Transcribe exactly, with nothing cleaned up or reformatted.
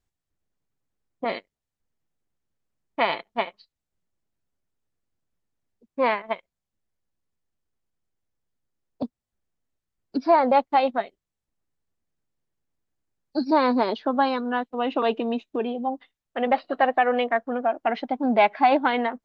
হ্যাঁ, হ্যাঁ, হ্যাঁ, হ্যাঁ, হ্যাঁ, হ্যাঁ, দেখাই হয়। হ্যাঁ, হ্যাঁ, সবাই আমরা সবাই সবাইকে মিস করি, এবং মানে ব্যস্ততার কারণে কখনো কারো কারোর সাথে এখন দেখাই হয় না।